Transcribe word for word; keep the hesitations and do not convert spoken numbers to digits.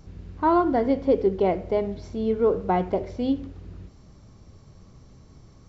how long does it take to get Dempsey Road by taxi